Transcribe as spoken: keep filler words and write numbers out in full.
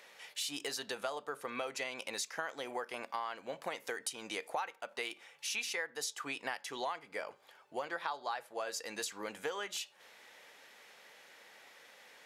She is a developer from Mojang and is currently working on one point thirteen, the Aquatic update. She shared this tweet not too long ago. Wonder how life was in this ruined village?